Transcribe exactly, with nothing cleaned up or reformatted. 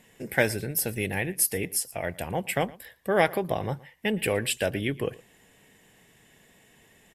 Presidents of the United States are Donald Trump, Barack Obama, and George W. Bush.